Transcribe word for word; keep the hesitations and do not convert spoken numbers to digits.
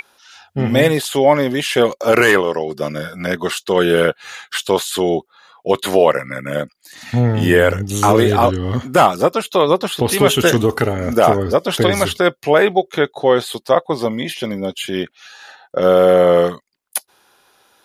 Mm-hmm. Meni su oni više railroadane nego što je, što su otvorene, ne? Mm, jer, ali, ali, da, zato što, zato što ti imaš te, do kraja, da, zato što imaš te playbooke koje su tako zamišljeni, znači, e,